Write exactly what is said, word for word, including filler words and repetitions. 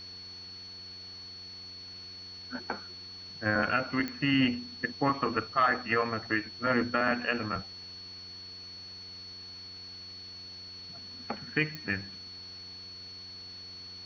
Uh, as we see, because of the tight geometry, it's very bad element. To fix this,